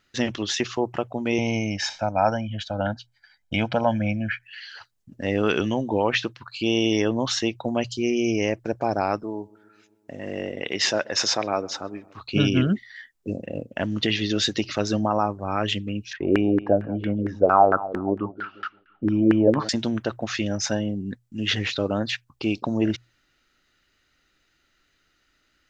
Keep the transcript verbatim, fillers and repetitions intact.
exemplo, se for para comer salada em restaurante, eu pelo menos é, eu, eu não gosto porque eu não sei como é que é preparado é, essa, essa salada, sabe? Porque Uhum. é, muitas vezes você tem que fazer uma lavagem bem feita, higienizar tudo. E eu não sinto muita confiança em, nos restaurantes, porque como eles